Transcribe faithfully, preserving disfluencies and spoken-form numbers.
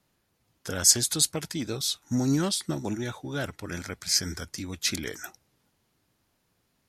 Tras estos partidos, Muñoz no volvió a jugar por el representativo chileno.